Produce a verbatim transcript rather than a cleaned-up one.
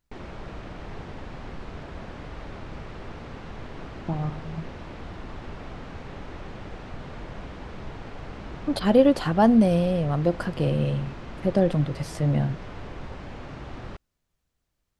아, 그럼 자리를 잡았네. 완벽하게. 세 달 정도 됐으면.